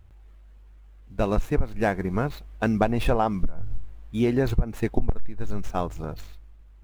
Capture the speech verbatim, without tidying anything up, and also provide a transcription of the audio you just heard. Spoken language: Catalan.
De les seves llàgrimes en va néixer l'ambre, i elles van ser convertides en salzes.